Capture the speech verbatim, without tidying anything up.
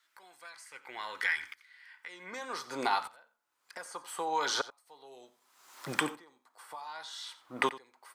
Conversa com alguém. Em menos de nada, essa pessoa já falou do tempo que faz, do tempo que